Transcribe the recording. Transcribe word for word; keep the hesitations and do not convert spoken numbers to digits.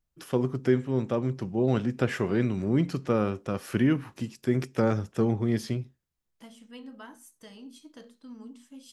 Tu falou que o tempo não tá muito bom ali, tá chovendo muito, tá, tá frio. O que que tem que tá tão ruim assim? Tá chovendo bastante, tá tudo muito fechado.